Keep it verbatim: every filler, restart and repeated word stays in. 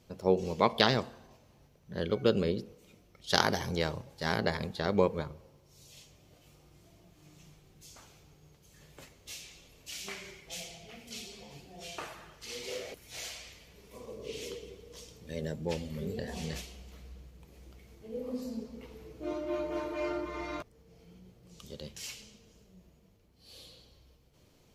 thù mà bóp cháy không. Đây, lúc đến Mỹ xả đạn vào, xả đạn xả bom vào. Đây là bom Mỹ đạn nè. Vậy đây.